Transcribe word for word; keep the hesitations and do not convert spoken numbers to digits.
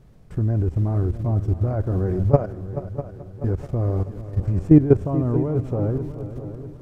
tremendous amount of responses back already, but if, uh, if you see this on our website,